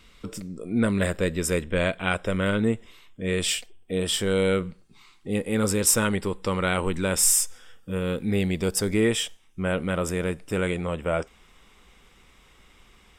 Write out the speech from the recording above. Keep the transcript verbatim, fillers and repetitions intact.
Nem lehet egy az egybe átemelni, és, és én azért számítottam rá, hogy lesz némi döcögés, mert, mert azért egy, tényleg egy nagy vált.